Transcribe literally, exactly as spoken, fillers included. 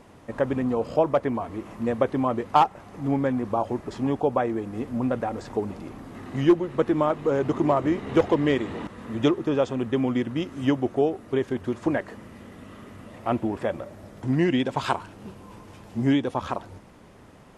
cabinet ñëw xool bâtiment bi ne bâtiment bi ah ni mu mel ni baaxul suñu ko bàyyiwee nii mën na daanu si kaw nit yi ñu yóbbu bâtiment document bi jox ko mairie ñu jël autorisation de démolir bi yóbbu ko préfecture fu nekk antuwul fenn mur yi dafa xar mur yi dafa xar